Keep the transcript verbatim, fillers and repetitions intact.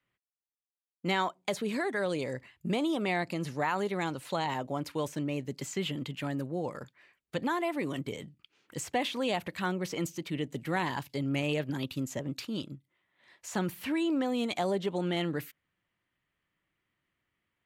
Now, as we heard earlier, many Americans rallied around the flag once Wilson made the decision to join the war. But not everyone did, especially after Congress instituted the draft in May of nineteen seventeen. Some three million eligible men refused